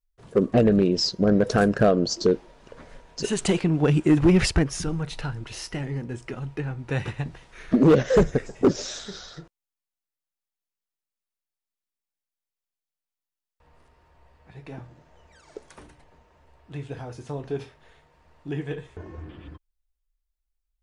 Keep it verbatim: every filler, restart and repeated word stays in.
from enemies when the time comes to... to this has taken way... We have spent so much time just staring at this goddamn bed. Yeah. Where'd it go? Leave the house, it's haunted. Leave it.